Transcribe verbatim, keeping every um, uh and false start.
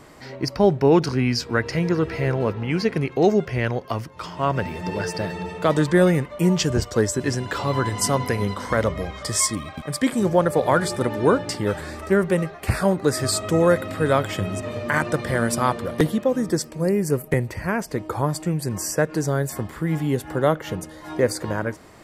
is Paul Baudry's rectangular panel of music and the oval panel of comedy at the West End. God, there's barely an inch of this place that isn't covered in something incredible to see. And speaking of wonderful artists that have worked here, there have been countless historic productions at the Paris Opera. They keep all these displays of fantastic costumes and set designs from previous productions. They have schematics.